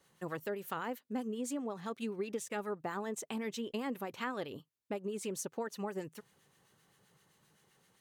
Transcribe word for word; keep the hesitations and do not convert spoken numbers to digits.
Over thirty-five, magnesium will help you rediscover balance, energy, and vitality. Magnesium supports more than three